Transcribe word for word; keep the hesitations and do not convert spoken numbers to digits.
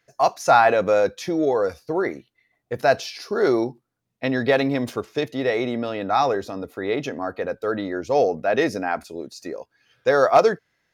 upside of a two or a three. If that's true, and you're getting him for fifty to eighty million dollars on the free agent market at thirty years old, that is an absolute steal. There are other